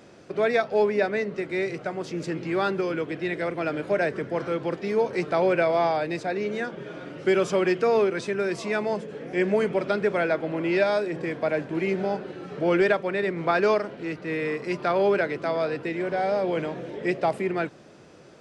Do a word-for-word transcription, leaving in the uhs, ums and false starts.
Obviamente que estamos incentivando lo que tiene que ver con la mejora de este puerto deportivo, esta obra va en esa línea, pero sobre todo, y recién lo decíamos, es muy importante para la comunidad, este, para el turismo, volver a poner en valor este, esta obra que estaba deteriorada, bueno, esta firma...